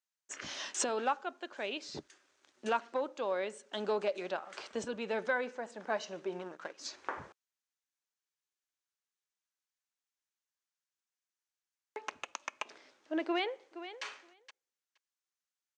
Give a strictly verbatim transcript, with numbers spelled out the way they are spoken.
So lock up the crate, lock both doors, and go get your dog. This will be their very first impression of being in the crate. Want to go in? Go in?